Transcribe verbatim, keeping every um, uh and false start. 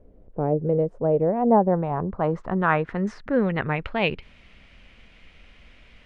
Five minutes later, another man placed a knife and spoon at my plate.